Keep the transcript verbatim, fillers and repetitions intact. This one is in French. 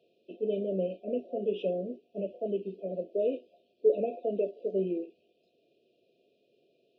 Il est nommé anaconda jaune, anaconda du Paraguay ou anaconda curieux.